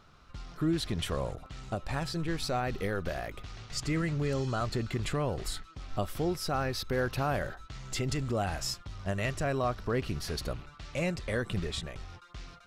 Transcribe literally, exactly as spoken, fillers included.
cruise control, a passenger side airbag, steering wheel mounted controls, a full-size spare tire, tinted glass, an anti-lock braking system, and air conditioning.